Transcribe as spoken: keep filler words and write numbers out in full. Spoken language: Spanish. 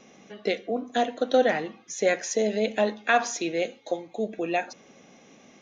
Mediante un arco toral se accede al ábside con cúpula.